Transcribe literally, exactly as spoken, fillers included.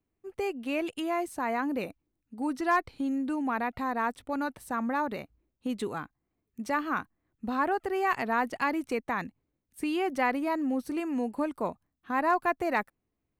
ᱛᱟᱭᱚᱢᱛᱮ ᱜᱮᱞ ᱮᱭᱟᱭ ᱥᱟᱭᱟᱝ ᱨᱮ ᱜᱩᱡᱨᱟᱴ ᱦᱤᱱᱫᱩ ᱢᱟᱨᱟᱴᱷᱟ ᱨᱟᱡᱽᱯᱚᱱᱚᱛ ᱥᱟᱢᱲᱟᱣ ᱨᱮ ᱦᱤᱡᱩᱜᱼᱟ, ᱡᱟᱦᱟᱸ ᱵᱷᱟᱨᱚᱛ ᱨᱮᱭᱟᱜ ᱨᱟᱡᱽᱟᱹᱨᱤ ᱪᱮᱛᱟᱱ ᱥᱤᱭᱟᱹᱡᱟᱹᱨᱤᱭᱟᱱ ᱢᱩᱥᱞᱤᱢ ᱢᱩᱜᱷᱚᱞ ᱠᱚ ᱦᱟᱨᱟᱣ ᱠᱟᱛᱮ ᱨᱟᱠᱟᱵ ᱾